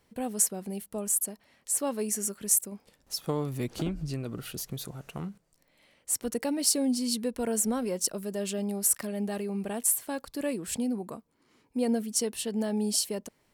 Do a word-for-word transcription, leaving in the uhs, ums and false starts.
prawosławnej w Polsce. Sława Jezusu Chrystu. Sława wieki. Dzień dobry wszystkim słuchaczom. Spotykamy się dziś, by porozmawiać o wydarzeniu z kalendarium Bractwa, które już niedługo. Mianowicie przed nami święto